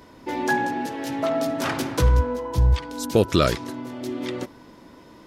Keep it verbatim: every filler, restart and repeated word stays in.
ספוטלייט.